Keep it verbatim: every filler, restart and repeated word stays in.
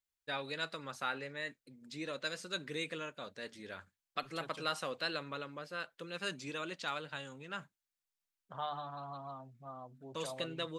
जाओगे ना तो मसाले में जीरा होता है, वैसे तो ग्रे कलर का होता है जीरा, पतला अच्छा अच्छा। पतला सा होता है, लंबा लंबा सा। तुमने फिर जीरा वाले चावल खाए होंगे ना, हाँ हाँ हाँ हाँ हाँ हाँ, वो तो उसके चावल। अंदर वो